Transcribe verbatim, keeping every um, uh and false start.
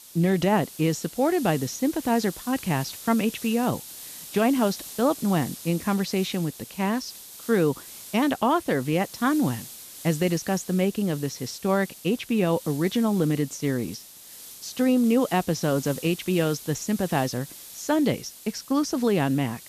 Nerdette is supported by the Sympathizer podcast from H B O. Join host Philip Nguyen in conversation with the cast, crew, and author Viet Thanh Nguyen as they discuss the making of this historic H B O original limited series. Stream new episodes of H B O's The Sympathizer Sundays exclusively on Mac.